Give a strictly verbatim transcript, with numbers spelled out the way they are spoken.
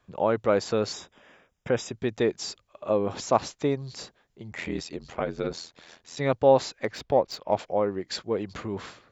oil prices precipitates a sustained increase in prices, Singapore's exports of oil rigs will improve.